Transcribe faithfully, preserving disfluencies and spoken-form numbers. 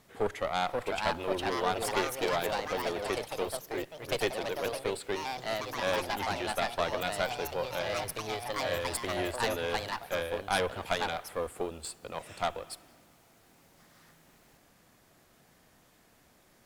Portrait app, Portrait which app, had no which real landscape view either, when you rotated, full screen, rotated it with full screen, um, you can use that flag, and that's actually what uh, has been used in the, uh, has been used in the uh, I O Companion app for phones, but not for tablets.